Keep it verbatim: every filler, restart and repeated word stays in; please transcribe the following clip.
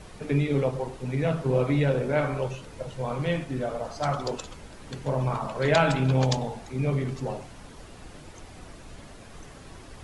he tenido la oportunidad todavía de verlos personalmente y de abrazarlos de forma real y no, y no virtual.